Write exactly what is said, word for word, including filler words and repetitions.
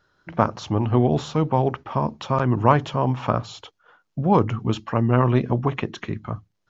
Batsman who also bowled part-time right-arm fast, Wood was primarily a wicket-keeper.